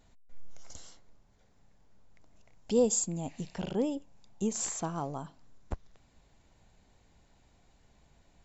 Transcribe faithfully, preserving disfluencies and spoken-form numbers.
песня икры и сала